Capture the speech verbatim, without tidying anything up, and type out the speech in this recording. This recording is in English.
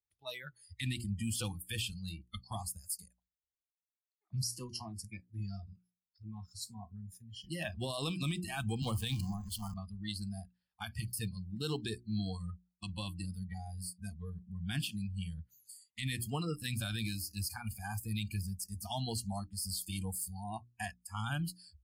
player, and they can do so efficiently across that scale. I'm still trying to get the um, the Marcus Smart rim finishing. Yeah, well, let me, let me add one more thing to Marcus Smart about the reason that I picked him a little bit more above the other guys that we're, we're mentioning here. And it's one of the things I think is is kind of fascinating because it's it's almost Marcus's fatal flaw at times,